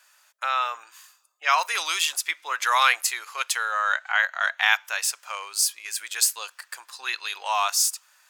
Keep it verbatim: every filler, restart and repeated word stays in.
Um, yeah, all the allusions people are drawing to Hutr are, are, are apt, I suppose, because we just look completely lost.